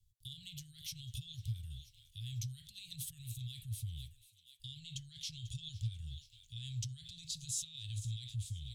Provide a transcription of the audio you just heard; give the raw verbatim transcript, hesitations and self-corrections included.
Omnidirectional polar pattern. I am directly in front of the microphone. Omnidirectional polar pattern. I am directly to the side of the microphone.